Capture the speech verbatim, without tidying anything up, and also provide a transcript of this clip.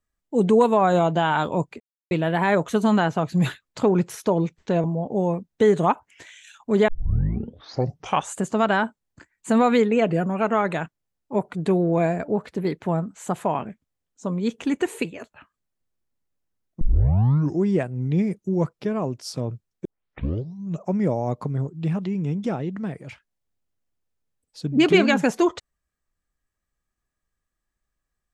Och då var jag där och ville, det här är också en sån där sak som jag är otroligt stolt om att bidra. Och jag... Fantastiskt att vara där. Sen var vi lediga några dagar och då eh, åkte vi på en safari som gick lite fel. Och Jenny åker alltså, om jag kommer ihåg, det hade ju ingen guide med er. Så det du... blev ganska stort.